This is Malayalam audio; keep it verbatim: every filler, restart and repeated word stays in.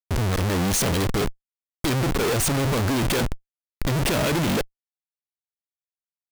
അങ്ങനെ ഈ സമയത്ത് എന്റെ പ്രയാസങ്ങൾ പങ്കുവയ്ക്കാൻ എനിക്ക് ആരുമില്ല.